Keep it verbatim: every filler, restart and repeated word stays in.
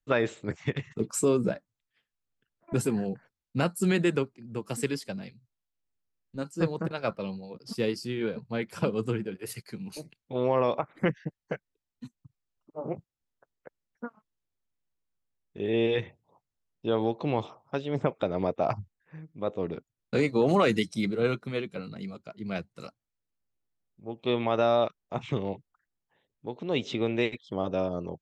剤っすね。独走剤。どうせもう、夏目で ど, どかせるしかないもん。夏目持ってなかったらもう試合終了やん。毎回踊り鳥出てくるもん。おもろ。ええー、じゃあ僕も始めようかな、また。バトル。結構おもろいデッキいろいろ組めるからな、今か、今やったら。僕まだ、あの、僕の一軍デッキまだ、あの、